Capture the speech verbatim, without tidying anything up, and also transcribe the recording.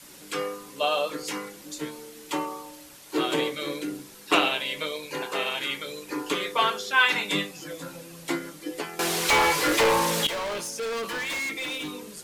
loves to honeymoon, honeymoon, honeymoon, keep on shining in June. Your silvery